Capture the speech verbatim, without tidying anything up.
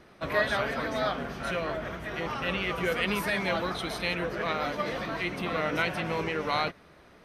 Okay, now we go out. So, if any, if you have anything that works with standard uh, eighteen or nineteen millimeter rod.